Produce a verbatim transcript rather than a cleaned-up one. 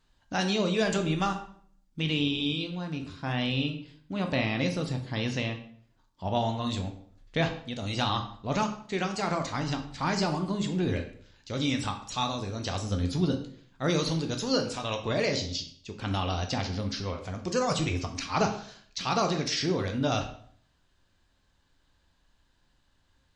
那你有医院证明吗？没得，我还没开，我要办的时候才开噻。好吧，王刚雄，这样你等一下啊，老张，这张驾照查一下，查一下王刚雄这个人。交警一查，查到这张驾驶证的主人，而又从这个主人查到了关联信息，就看到了驾驶证持有人，反正不知道具体怎么查的，查到这个持有人的